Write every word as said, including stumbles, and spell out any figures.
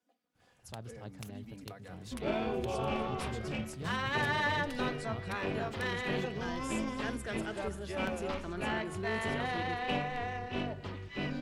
zwei bis drei Kanälen vertreten sein. I'm not so kind of man. Als ganz, ganz abschließendes Fazit kann man sagen, es lohnt sich auf jeden Fall.